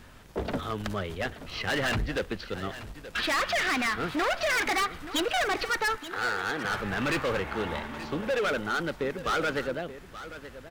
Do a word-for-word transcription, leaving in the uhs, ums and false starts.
అమ్మయ్యా, షాజహాన్ నుంచి తప్పించుకున్నాం. షాజహానా? నూర్జహాన్ కదా, ఎందుకలా మర్చిపోతావు? నాకు మెమరీ పవర్ ఎక్కువలే. సుందరి వాళ్ళ నాన్న పేరు బాలరాజే కదా. బాలరాజే కదా